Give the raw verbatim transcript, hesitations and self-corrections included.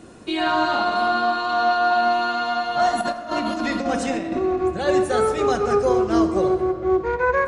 Zdravit sa svima tako naokolo.